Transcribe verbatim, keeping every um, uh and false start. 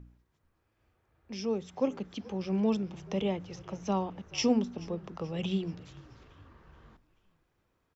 джой сколько типа уже можно повторять я сказала о чем мы с тобой поговорим